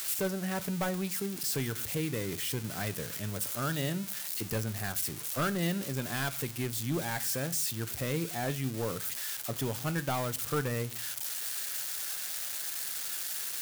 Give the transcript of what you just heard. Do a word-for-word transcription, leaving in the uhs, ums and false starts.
doesn't happen bi-weekly, so your payday shouldn't either. And with Earnin, it doesn't have to. Earnin is an app that gives you access to your pay as you work, up to one hundred dollars per day,